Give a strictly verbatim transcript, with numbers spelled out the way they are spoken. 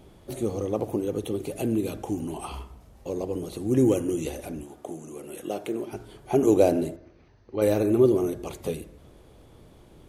kii hore laba kun iyo laba iyo toban amniga ku noo ah oo laba nooc wali waa noo yahay amnigu ku wali waa noo yahay laakiin waxaan waxaan ogaanay way aragnimadu aan bartay